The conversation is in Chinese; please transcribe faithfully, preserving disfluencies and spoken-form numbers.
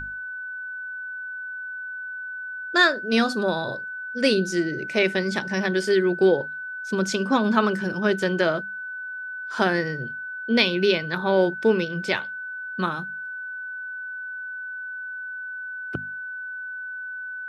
那你有什么例子可以分享看看？就是如果什么情况，他们可能会真的很内敛，然后不明讲吗？